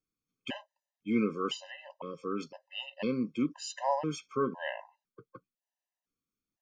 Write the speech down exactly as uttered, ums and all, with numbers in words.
University offers the B A Duke Scholars Program.